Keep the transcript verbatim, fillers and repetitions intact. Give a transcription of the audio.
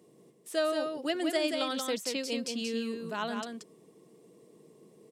So, so Women's, Women's Aid launched their Two Into You Valentine.